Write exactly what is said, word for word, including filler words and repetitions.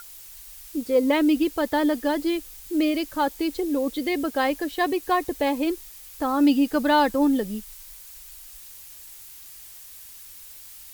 जेल्लै मिगी पता लग्गा जे मेरे खाते च लोड़चदे बकाए कशा बी घट्ट पैहे न तां मिगी घबराट होन लगी।